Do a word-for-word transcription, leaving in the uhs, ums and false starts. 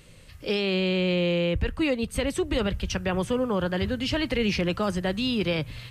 E per cui io inizierei subito, perché abbiamo solo un'ora, dalle dodici alle tredici, le cose da dire